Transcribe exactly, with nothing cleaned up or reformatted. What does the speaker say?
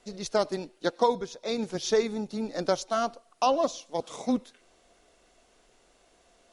Die staat in Jacobus één vers zeventien en daar staat alles wat goed